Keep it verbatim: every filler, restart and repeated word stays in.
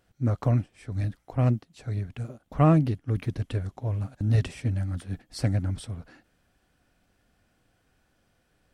마콘 슝엔 쿠란 저기부터 쿠란기 로규다 때문에 콜라 네트 쉬는 거지 생각나면서